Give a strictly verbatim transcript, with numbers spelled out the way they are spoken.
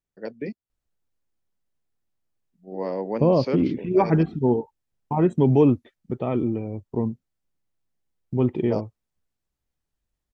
الحاجات دي، وويند اه سيرف في في والحاجات واحد دي. اسمه واحد اسمه بولت بتاع الفرونت. بولت اي لا، اي.